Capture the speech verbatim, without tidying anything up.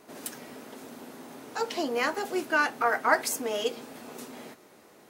Okay, now that we've got our arcs made,